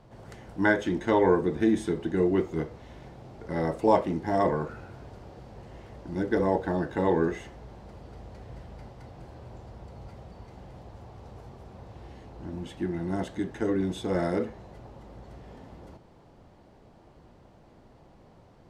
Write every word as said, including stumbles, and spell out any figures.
matching color of adhesive to go with the uh, flocking powder. And they've got all kind of colors. I'm just giving a nice good coat inside.